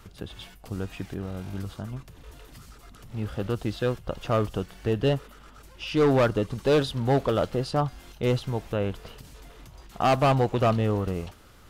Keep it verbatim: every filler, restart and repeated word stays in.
წესის ქულებში პირველ ადგილს ანი. მიხედოთ ისევ ჩავირთოთ დედე, შეუვარდეთ მტერს, მოკლათ ესა, ეს მოკვდა ერთი. აბა მოკვდა მეორე.